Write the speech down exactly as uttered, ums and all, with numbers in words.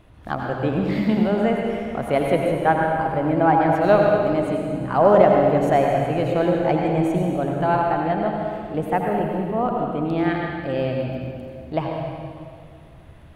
a Martín. Entonces, o sea, él se, se está aprendiendo a bañar solo, porque tiene, ahora cumplió seis, así que yo ahí tenía cinco, lo estaba cambiando, le saco el equipo y tenía eh, las